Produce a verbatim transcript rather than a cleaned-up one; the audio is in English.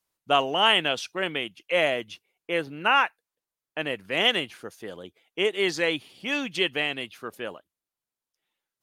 the line of scrimmage edge is not an advantage for Philly. It is a huge advantage for Philly.